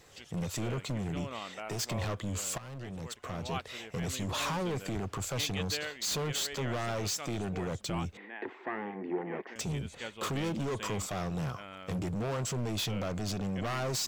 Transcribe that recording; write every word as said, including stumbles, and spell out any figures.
In the theater community, this can help you find your next project, and if you hire theater professionals, search the Rise Theater Directory to find your next team. Create your profile now, and get more information by visiting rise